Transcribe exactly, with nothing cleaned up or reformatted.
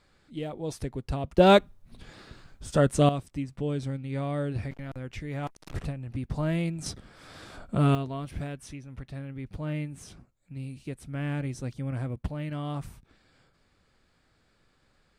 Yeah, we'll stick with Top Deck. Starts off, these boys are in the yard, hanging out in their treehouse, pretending to be planes. Uh, Launchpad sees them pretending to be planes, and he gets mad. He's like, you want to have a plane off?